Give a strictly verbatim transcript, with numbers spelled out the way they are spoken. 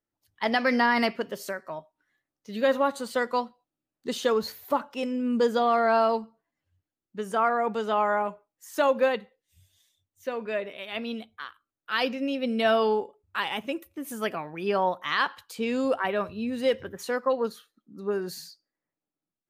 At number nine, I put The Circle. Did you guys watch The Circle? This show was fucking bizarro. Bizarro, bizarro. So good. So good. I mean, I didn't even know. I, I think that this is like a real app too. I don't use it, but The Circle was was